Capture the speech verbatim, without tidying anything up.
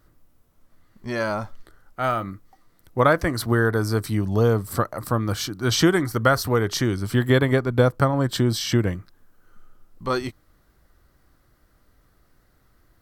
Yeah. Um, what I think is weird is if you live fr- from the sh- the shooting's the best way to choose. If you're going to get the death penalty, choose shooting. But you